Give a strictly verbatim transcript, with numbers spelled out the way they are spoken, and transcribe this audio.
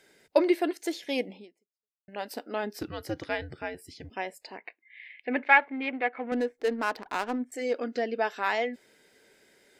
Um die fünfzig Reden hielt sie neunzehnhundertneunzehn und neunzehnhundertdreiunddreißig im Reichstag. Damit warten neben der Kommunistin Martha Arendsee und der liberalen